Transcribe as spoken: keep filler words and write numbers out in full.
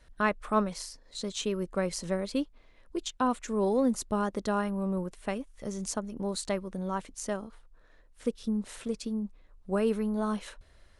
"I promise," said she with grave severity, which, after all, inspired the dying woman with faith, as in something more stable than life itself. Flicking, flitting, wavering life.